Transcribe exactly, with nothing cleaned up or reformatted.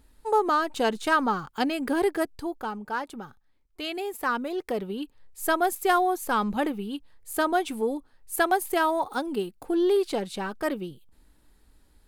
કુટુંબમાં, ચર્ચામાં અને ઘરગથ્થુ કામકાજમાં તેને સામેલ કરવી, સમસ્યાઓ સાંભળવી, સમજવું, સમસ્યાઓ અંગે ખુલ્લી ચર્ચા કરવી.